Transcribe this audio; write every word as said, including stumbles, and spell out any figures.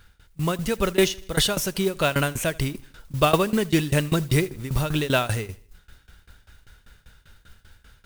मध्य प्रदेश प्रशासकीय कारणांसाठी बावन्न जिल्ह्यांमध्ये विभागलेला आहे.